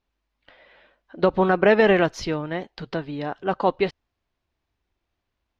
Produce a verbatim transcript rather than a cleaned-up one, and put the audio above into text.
Dopo una breve relazione, tuttavia, la coppia